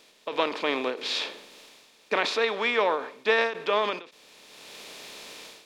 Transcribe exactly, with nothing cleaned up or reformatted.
of unclean lips. Can I say we are dead, dumb, and